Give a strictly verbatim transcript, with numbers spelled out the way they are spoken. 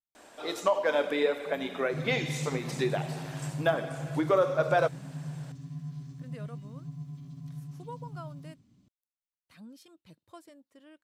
It's not going to be of any great use for me to do that. No, we've got a, a better. 그런데 여러분, 후보군 가운데 당신 백 퍼센트를